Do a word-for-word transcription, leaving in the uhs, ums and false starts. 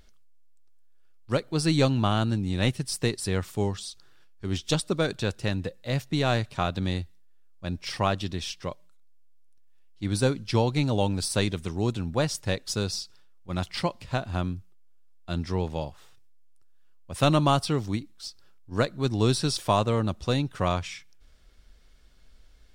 Rick was a young man in the United States Air Force who was just about to attend the F B I Academy when tragedy struck. He was out jogging along the side of the road in West Texas when a truck hit him and drove off. Within a matter of weeks, Rick would lose his father in a plane crash